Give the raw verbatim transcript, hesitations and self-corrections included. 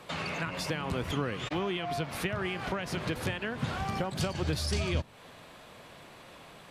Knocks down the three. Williams, a very impressive defender, comes up with a steal.